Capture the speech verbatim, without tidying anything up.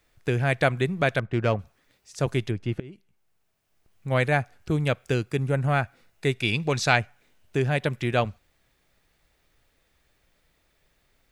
từ hai trăm đến ba trăm triệu đồng sau khi trừ chi phí. Ngoài ra, thu nhập từ kinh doanh hoa, cây kiểng bonsai từ hai trăm triệu đồng.